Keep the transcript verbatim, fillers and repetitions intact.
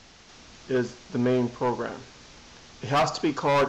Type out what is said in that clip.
is the main program. It has to be called